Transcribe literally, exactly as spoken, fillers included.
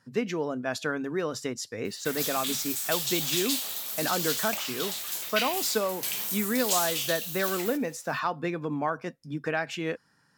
individual investor in the real estate space. So they can obviously outbid you and undercut you. But also you realize that there were limits to how big of a market you could actually